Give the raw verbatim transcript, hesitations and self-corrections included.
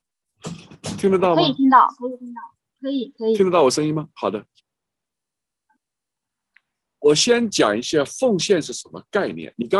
听得到吗？可以听到，可以听到，可以可以。听得到我声音吗？好的。我先讲一下奉献是什么概念。你刚